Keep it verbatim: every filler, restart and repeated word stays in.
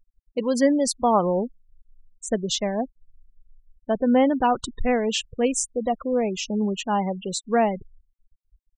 "It was in this bottle," said the sheriff, "that the men about to perish placed the declaration which I have just read."